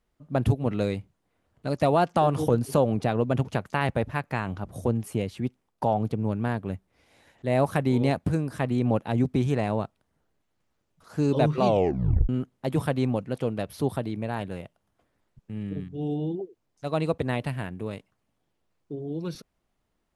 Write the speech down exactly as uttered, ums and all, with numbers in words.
บรรทุกหมดเลยแล้วแต่ว่าตอนขนส่งจากรถบรรทุกจากใต้ไปภาคกลางครับคนเสียชีวิตกองจำนวนมากเลยแล้วคดีเนี้ยโอ้เพิ่งคดีหมดอายุปีที่แล้วอ่ะคือแบบรีบโอ้อืมอายุคดีหมดแล้วจนแบบสู้คดีไม่ได้เลยอ่ะอืมโอ้โหแล้วก็นี่ก็เป็นนายทหารด้วยโอ้โหมัน